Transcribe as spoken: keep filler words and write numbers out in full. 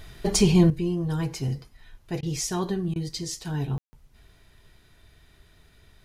to him being knighted, but he seldom used his title.